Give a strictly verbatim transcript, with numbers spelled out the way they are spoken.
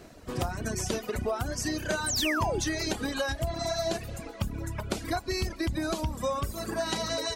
È sempre quasi irraggiungibile, capirvi più vorrei.